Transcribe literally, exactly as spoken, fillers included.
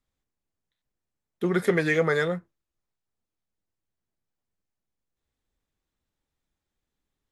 ¿Tú crees que me llegue mañana?